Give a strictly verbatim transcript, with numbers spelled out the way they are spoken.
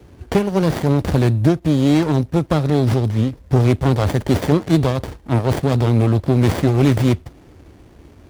Quelle relation entre les deux pays on peut parler aujourd'hui? Pour répondre à cette question et d'autres, on reçoit dans nos locaux M. Olivier